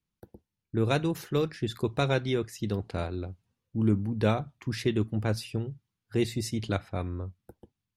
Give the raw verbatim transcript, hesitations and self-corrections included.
Le radeau flotte jusqu'au paradis occidental, où le Bouddha, touché de compassion, ressuscite la femme.